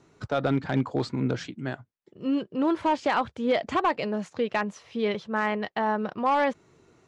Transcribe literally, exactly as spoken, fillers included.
da dann keinen großen Unterschied mehr. Nun forscht ja auch die Tabakindustrie ganz viel. Ich meine, ähm, Morris